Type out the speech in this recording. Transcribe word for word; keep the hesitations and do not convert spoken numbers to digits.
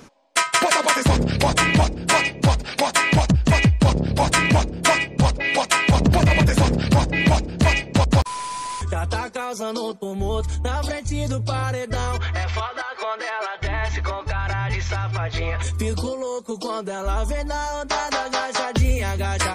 What about this? What? What? What? What? What? What? What? What? What? What? What? What? What? What? What about this? What? What? What? What? What? Já tá causando tumulto na frente do paredão. É foda quando ela desce com cara de safadinha. Fico louco quando ela vem na onda da agachadinha, agacha.